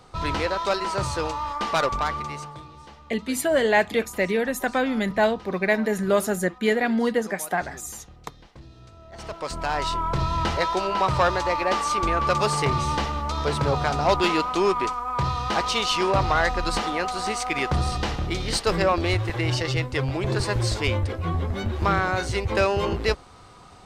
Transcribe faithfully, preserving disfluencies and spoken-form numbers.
Primera actualización para o parque de esquí. El piso del atrio exterior está pavimentado por grandes losas de piedra muy desgastadas. Esta postagem é como uma forma de agradecimento a vocês, pois meu canal do YouTube atingiu a marca dos quinhentos inscritos, e isto realmente deixa a gente muito satisfeito. Mas então...